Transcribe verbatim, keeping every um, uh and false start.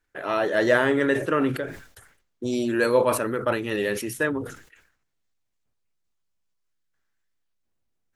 a- allá en electrónica y luego pasarme para ingeniería del sistema.